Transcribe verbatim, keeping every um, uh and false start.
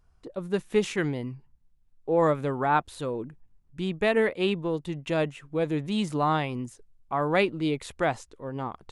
of the fisherman or of the rhapsode be better able to judge whether these lines are rightly expressed or not.